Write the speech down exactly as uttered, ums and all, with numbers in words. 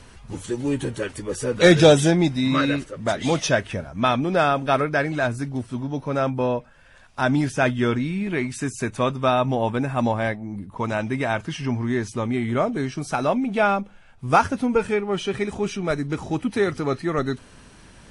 گفتگویتون ترتیب صد اجازه میدی؟ بله متشکرم، ممنونم. قرار در این لحظه گفتگو بکنم با امیر سیاری، رئیس ستاد و معاون هماهنگ کننده ارتش جمهوری اسلامی ایران. بهشون سلام میگم، وقتتون بخیر باشه، خیلی خوش اومدید به خطوط ارتباطی رادیو